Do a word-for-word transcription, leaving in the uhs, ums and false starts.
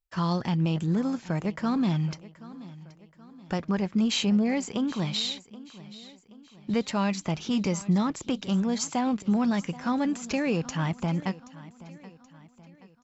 call and made little further comment. But what of Nishimuru's English? The charge that he does not speak English sounds more like a common stereotype than a